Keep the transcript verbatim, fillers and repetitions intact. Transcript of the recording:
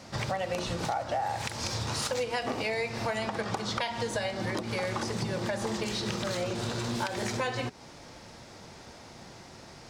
renovation project. So we have Eric Hornan from Hitchcock Design Group here to do a presentation tonight on this project.